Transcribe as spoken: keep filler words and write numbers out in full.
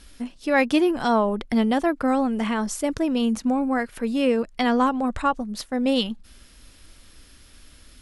You are getting old, and another girl in the house simply means more work for you and a lot more problems for me.